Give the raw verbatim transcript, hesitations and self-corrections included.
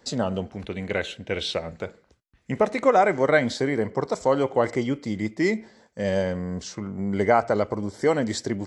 un punto di ingresso interessante. In particolare vorrei inserire in portafoglio qualche utility ehm, sul, legata alla produzione e distribuzione